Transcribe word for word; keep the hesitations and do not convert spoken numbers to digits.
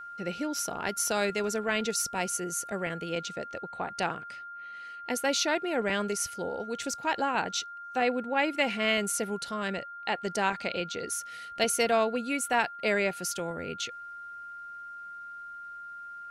to the hillside, so there was a range of spaces around the edge of it that were quite dark. As they showed me around this floor, which was quite large, they would wave their hands several times at, at the darker edges. They said, oh, we use that area for storage.